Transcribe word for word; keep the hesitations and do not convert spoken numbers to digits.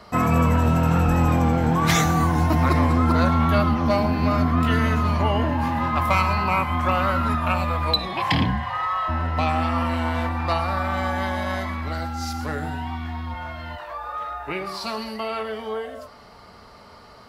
Will somebody wait?